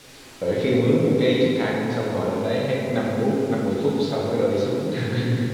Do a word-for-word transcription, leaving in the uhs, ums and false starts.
Rồi khi mướn một cái chiếc thang xong rồi đấy hết năm phút năm mươi phút xong mới rồi đi xuống.